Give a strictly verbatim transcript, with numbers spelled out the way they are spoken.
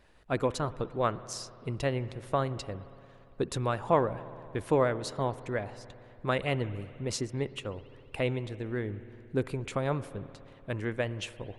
I got up at once, intending to find him, but to my horror, before I was half dressed, my enemy, Missus Mitchell, came into the room, looking triumphant and revengeful.